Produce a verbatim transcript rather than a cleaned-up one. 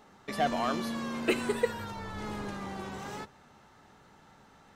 Have arms?